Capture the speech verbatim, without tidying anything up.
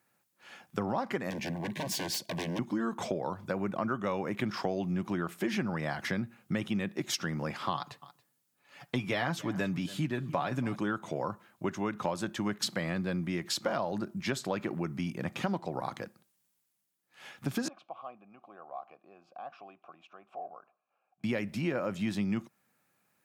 The rocket engine would consist of a nuclear core that would undergo a controlled nuclear fission reaction, making it extremely hot. A gas would then be heated by the nuclear core, which would cause it to expand and be expelled just like it would be in a chemical rocket. The physics behind a nuclear rocket is actually pretty straightforward. The idea of using nuclear